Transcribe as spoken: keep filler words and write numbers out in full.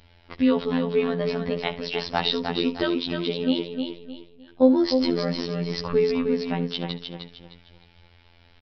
We often have everyone there's something extra special to read, don't you, Janie? Almost timorously this query was ventured.